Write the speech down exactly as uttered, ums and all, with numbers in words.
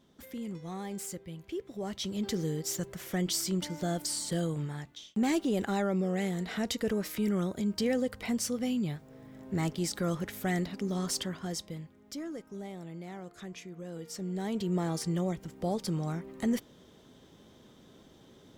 Coffee and wine sipping, people watching interludes that the French seem to love so much. Maggie and Ira Moran had to go to a funeral in Deer Lick, Pennsylvania. Maggie's girlhood friend had lost her husband. Deer Lick lay on a narrow country road some ninety miles north of Baltimore, and the